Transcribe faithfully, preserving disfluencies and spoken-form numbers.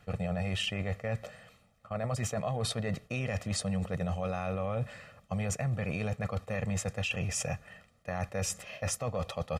törni a nehézségeket, hanem azt hiszem ahhoz, hogy egy érett viszonyunk legyen a halállal, ami az emberi életnek a természetes része. Tehát ezt, ezt tagadhatatlan.